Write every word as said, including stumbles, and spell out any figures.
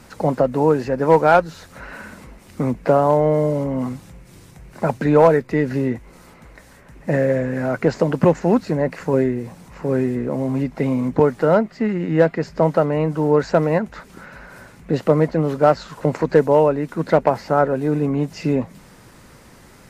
contadores e advogados. Então, a priori teve é, a questão do Profut, né, que foi, foi um item importante, e a questão também do orçamento, principalmente nos gastos com futebol ali, que ultrapassaram ali o limite